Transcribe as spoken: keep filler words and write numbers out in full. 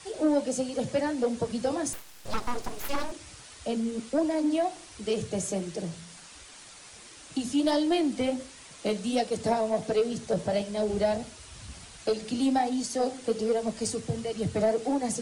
Hubo que seguir esperando un poquito más. La construcción en un año de este centro. Y finalmente, el día que estábamos previstos para inaugurar, el clima hizo que tuviéramos que suspender y esperar una semana.